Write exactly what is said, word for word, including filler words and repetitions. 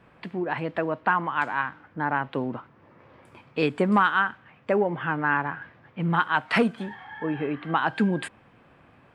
te pura he tau tama ara na rātoura. E te maa, tau am hanara, e maa taiti, o i hoi te maa tumutu.